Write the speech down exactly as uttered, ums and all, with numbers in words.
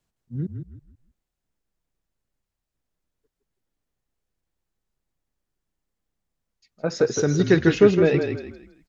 Mhm. Ah, ça, ça me dit quelque chose, mais ex-